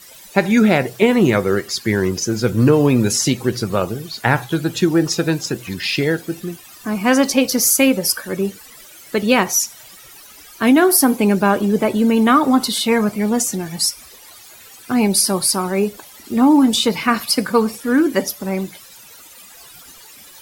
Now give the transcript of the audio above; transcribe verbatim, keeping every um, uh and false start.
Have you had any other experiences of knowing the secrets of others after the two incidents that you shared with me? I hesitate to say this, Curdy, but yes, I know something about you that you may not want to share with your listeners. I am so sorry. No one should have to go through this, but I'm...